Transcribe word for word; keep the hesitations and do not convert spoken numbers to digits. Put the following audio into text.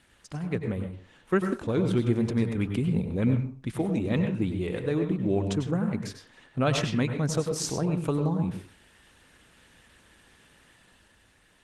staggered me. For if the clothes were given to me at the beginning, then before the end of the year they would be worn to rags, and I should make myself a slave for life.